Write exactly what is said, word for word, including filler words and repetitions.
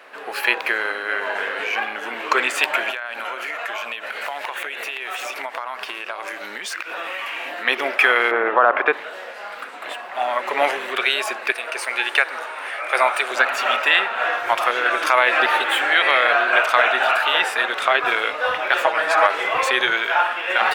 au fait que je ne vous me connaissez que via une revue que je n'ai pas encore feuilletée physiquement parlant, qui est la revue Muscle. Mais donc euh, voilà, peut-être en, comment vous voudriez, c'est peut-être une question délicate, présenter vos activités entre le travail d'écriture, le travail d'éditrice et le travail de performance, quoi. Essayer de faire un